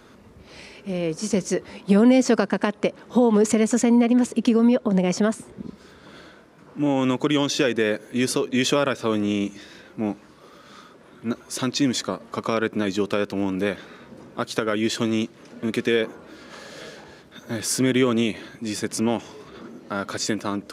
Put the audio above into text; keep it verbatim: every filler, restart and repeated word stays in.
えー、次節よん連勝がかかってホームセレッソ戦になります。意気込みをお願いします。もう残りよん試合で優勝、優勝争いにもうさんチームしか関われてない状態だと思うんで、秋田が優勝に向けて進めるように次節も勝ち点担当